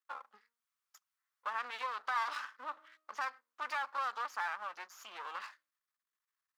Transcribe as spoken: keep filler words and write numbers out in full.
我还没有到，我才不知道过了多少，然后我就汽油了。